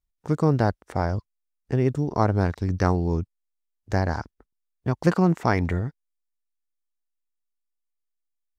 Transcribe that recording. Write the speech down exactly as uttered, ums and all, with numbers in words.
click on that file and it will automatically download that app. Now click on Finder.